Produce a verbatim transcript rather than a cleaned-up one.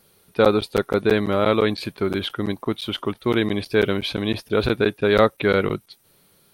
Teaduste Akadeemia Ajalooinstituudis, kui mind kutsus Kultuuriministeeriumisse ministri asetäitja Jaak Jõerüüt.